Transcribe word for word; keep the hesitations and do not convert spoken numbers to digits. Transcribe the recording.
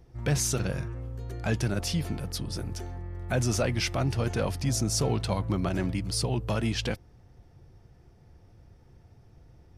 bessere Alternativen dazu sind. Also sei gespannt heute auf diesen Soul Talk mit meinem lieben Soul Buddy Steffen.